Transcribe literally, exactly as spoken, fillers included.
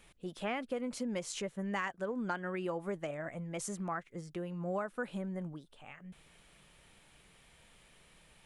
He can't get into mischief in that little nunnery over there, and Missus March is doing more for him than we can.